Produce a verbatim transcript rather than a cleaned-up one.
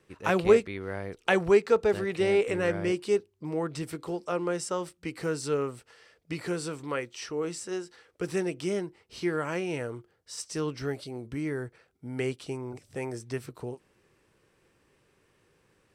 That I can't wake, be right. I wake up every day and right. I make it more difficult on myself because of because of my choices. But then again, here I am still drinking beer, making things difficult